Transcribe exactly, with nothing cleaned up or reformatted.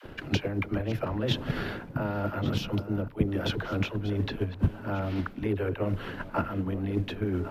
concern to many families, uh, and it's something that we as a council we need to um, lead out on, and we need to